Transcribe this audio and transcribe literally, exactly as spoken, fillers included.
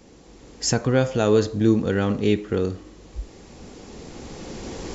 sakura flowers bloom around April